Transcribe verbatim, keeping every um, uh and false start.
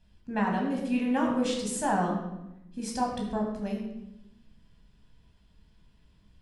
Madam, if you do not wish to sell—" He stopped abruptly.